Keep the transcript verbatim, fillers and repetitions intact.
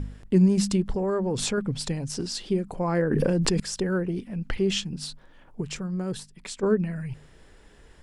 In these deplorable circumstances, he acquired a dexterity and patience which were most extraordinary.